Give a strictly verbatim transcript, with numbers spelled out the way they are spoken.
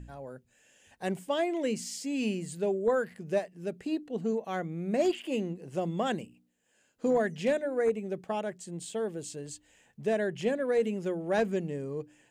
hour, and finally sees the work that the people who are making the money, who are generating the products and services, that are generating the revenue,